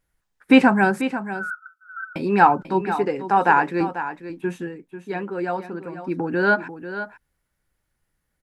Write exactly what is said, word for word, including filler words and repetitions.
非常非常非常非常每一秒都必须得到达这个到达这个就是就是严格要求的这种地步。我觉得我觉得